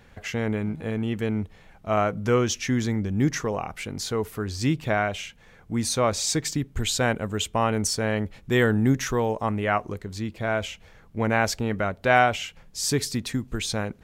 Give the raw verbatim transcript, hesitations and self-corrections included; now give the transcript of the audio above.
and, and even uh, those choosing the neutral option. So for Zcash, we saw sixty percent of respondents saying they are neutral on the outlook of Zcash. When asking about Dash, sixty-two percent